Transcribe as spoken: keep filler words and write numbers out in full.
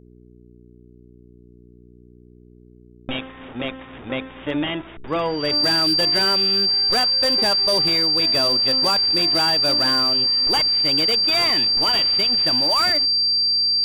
Mix, mix, mix cement, roll it round the drum. Rough and tough, oh here we go, just watch me drive around. Let's sing it again! Wanna sing some more?